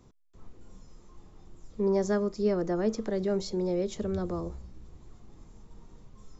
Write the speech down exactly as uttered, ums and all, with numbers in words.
меня зовут ева давайте пройдемся меня вечером на бал